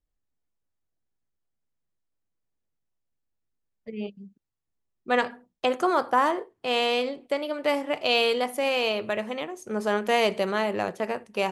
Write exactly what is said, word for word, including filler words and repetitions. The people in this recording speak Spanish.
Sí. Bueno, él como tal, él técnicamente es re- él hace varios géneros, no solamente el tema de la bachata, que